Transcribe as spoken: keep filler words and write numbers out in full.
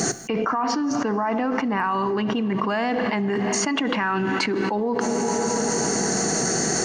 It crosses the Rideau Canal linking the Glebe and the Centretown to Old